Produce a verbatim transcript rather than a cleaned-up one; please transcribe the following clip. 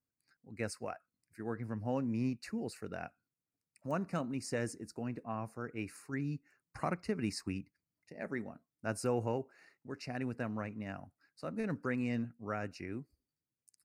Well, guess what? If you're working from home, you need tools for that. One company says it's going to offer a free productivity suite to everyone. That's Zoho. We're chatting with them right now. So I'm going to bring in Raju.